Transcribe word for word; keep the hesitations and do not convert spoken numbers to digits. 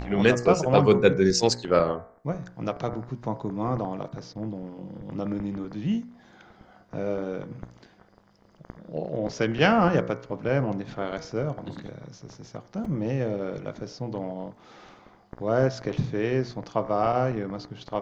kilomètres, c'est pas votre date de naissance qui va... Ouais, on n'a pas beaucoup de points communs dans la façon dont on a mené notre vie. Euh, on on s'aime bien, il hein, n'y a pas de problème, on est frères et sœurs, donc euh, ça c'est certain, mais euh, la façon dont... Ouais, ce qu'elle fait, son travail, moi ce que je travaille,